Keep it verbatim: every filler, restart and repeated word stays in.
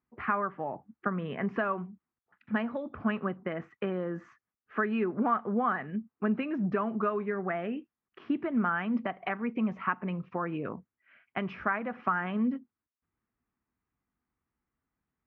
powerful for me. And so my whole point with this is for you, one, one, when things don't go your way, keep in mind that everything is happening for you, and try to find